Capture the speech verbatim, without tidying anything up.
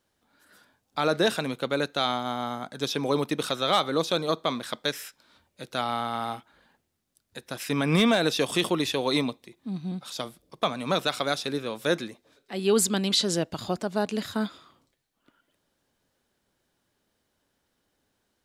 על הדרך אני מקבל את, ה... את זה שהם רואים אותי בחזרה, ולא שאני עוד פעם מחפש את, ה... את הסימנים האלה שהוכיחו לי שרואים אותי. Mm-hmm. עכשיו, עוד פעם, אני אומר, זה החוויה שלי, זה עובד לי. היו זמנים שזה פחות עבד לך?